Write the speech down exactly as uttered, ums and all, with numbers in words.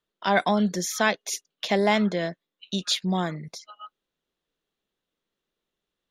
are on the site's calendar each month.